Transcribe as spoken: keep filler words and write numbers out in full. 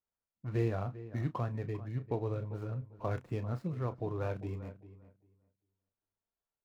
Veya büyükanne ve büyükbabalarımızın partiye nasıl rapor verdiğini.